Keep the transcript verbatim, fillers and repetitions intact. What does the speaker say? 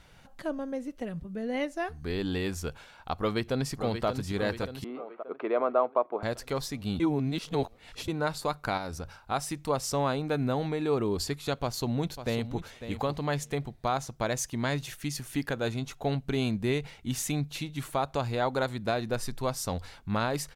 Cama, mesa e trampo, beleza? Beleza. Aproveitando esse Aproveitando contato esse direto aqui, eu queria mandar um papo reto que é o seguinte. O nicho na sua casa, a situação ainda não melhorou. Sei que já passou muito, passou tempo, muito tempo e quanto mais tempo passa, parece que mais difícil fica da gente compreender e sentir de fato a real gravidade da situação. Mas